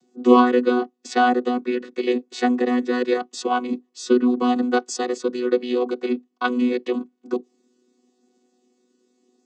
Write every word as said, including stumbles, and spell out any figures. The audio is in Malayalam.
ദ്വാരക ശാരദാപീഠത്തിലെ ശങ്കരാചാര്യ സ്വാമി സ്വരൂപാനന്ദ സരസ്വതിയുടെ വിയോഗത്തിൽ അങ്ങേയറ്റം ദുഃഖം